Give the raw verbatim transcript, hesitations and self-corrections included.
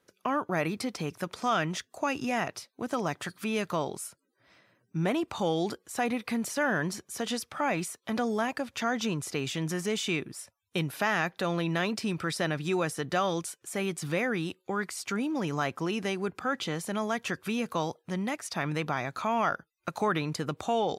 aren't ready to take the plunge quite yet with electric vehicles. Many polled cited concerns such as price and a lack of charging stations as issues. In fact, only nineteen percent of U S adults say it's very or extremely likely they would purchase an electric vehicle the next time they buy a car, according to the poll.